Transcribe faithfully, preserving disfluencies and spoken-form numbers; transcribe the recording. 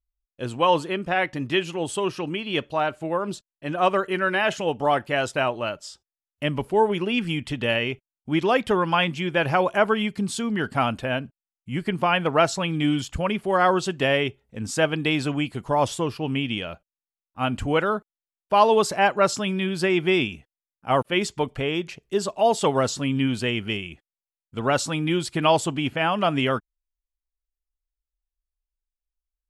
as well as impact in digital social media platforms and other international broadcast outlets. And before we leave you today, we'd like to remind you that however you consume your content, you can find the wrestling news twenty-four hours a day and seven days a week across social media. On Twitter, follow us at Wrestling News A V. Our Facebook page is also Wrestling News A V. The Wrestling News can also be found on the